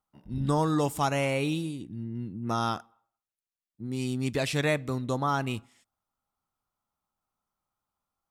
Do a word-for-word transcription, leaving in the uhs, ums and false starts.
non lo farei, ma mi, mi piacerebbe un domani